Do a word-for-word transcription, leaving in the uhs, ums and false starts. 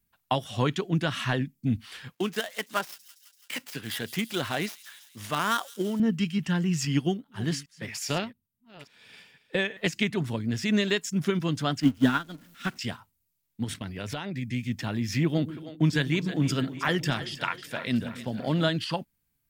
auch heute unterhalten. Unser etwas ketzerischer Titel heißt: War ohne Digitalisierung alles besser? Äh, es geht um Folgendes. In den letzten fünfundzwanzig Jahren hat ja, muss man ja sagen, die Digitalisierung unser Leben, unseren Alltag stark verändert. Vom Online-Shop